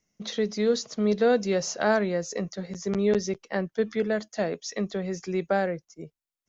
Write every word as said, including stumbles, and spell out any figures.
He introduced melodious arias into his music and popular types into his libretti.